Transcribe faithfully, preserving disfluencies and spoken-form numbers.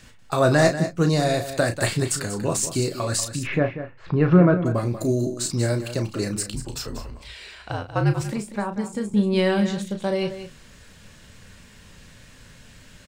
ale ne úplně v té technické oblasti, ale spíše směřujeme tu banku směrem k těm klientským potřebám. Pane Vostrý, správně jste zmínil, že jste tady